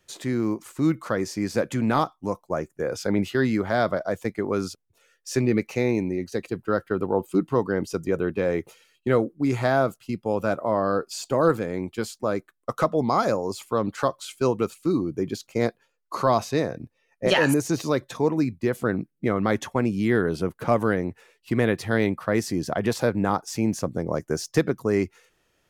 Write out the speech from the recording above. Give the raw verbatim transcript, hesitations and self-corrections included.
to food crises that do not look like this. I mean, here you have, I, I think it was Cindy McCain, the executive director of the World Food Program, said the other day, you know, we have people that are starving just like a couple miles from trucks filled with food. They just can't cross in. And, yes. and this is just like totally different. You know, in my twenty years of covering humanitarian crises, I just have not seen something like this. Typically,